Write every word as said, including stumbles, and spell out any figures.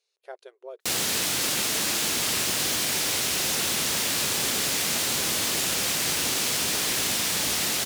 Captain Blood.